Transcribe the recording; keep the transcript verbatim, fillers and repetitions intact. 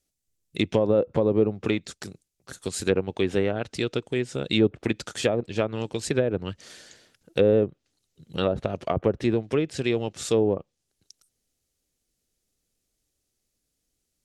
E pode, pode haver um perito que, que considera uma coisa é arte e outra coisa, e outro perito que já, já não a considera, não é? Ah, mas lá está, a partir de um perito seria uma pessoa